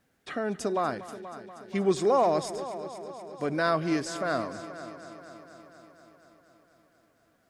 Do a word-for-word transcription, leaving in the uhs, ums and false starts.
turned to life. He was lost, but now he is found.